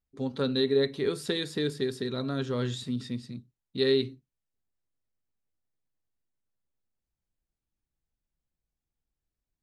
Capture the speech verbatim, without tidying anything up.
Ponta Negra é aqui. Eu sei, eu sei, eu sei, eu sei. Lá na Jorge, sim, sim, sim. E aí?